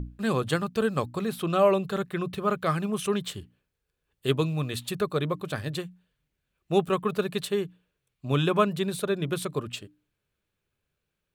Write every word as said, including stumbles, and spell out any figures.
ଜଣେ ଅଜାଣତରେ ନକଲି ସୁନା ଅଳଙ୍କାର କିଣୁଥିବାର କାହାଣୀ ମୁଁ ଶୁଣିଛି, ଏବଂ ମୁଁ ନିଶ୍ଚିତ କରିବାକୁ ଚାହେଁ ଯେ ମୁଁ ପ୍ରକୃତରେ କିଛି ମୂଲ୍ୟବାନ ଜିନିଷରେ ନିବେଶ କରୁଛି।